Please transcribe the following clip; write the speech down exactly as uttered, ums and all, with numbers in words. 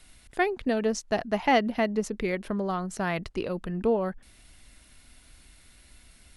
Frank noticed that the head had disappeared from alongside the open door.